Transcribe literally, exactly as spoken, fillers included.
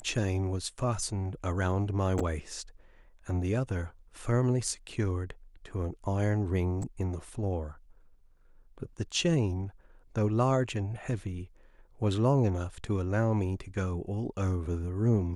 chain was fastened around my waist, and the other firmly secured to an iron ring in the floor. But the chain, though large and heavy, was long enough to allow me to go all over the room.